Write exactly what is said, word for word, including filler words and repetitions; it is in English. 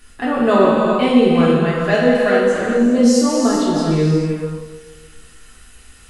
I don't know of anyone of my feathered friends I would miss so much as you.